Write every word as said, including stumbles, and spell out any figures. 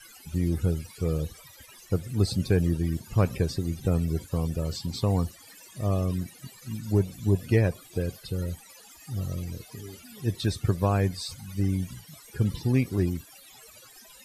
who have uh, have listened to any of the podcasts that we've done with Ram Dass and so on, um, would would get that uh, uh, it just provides the completely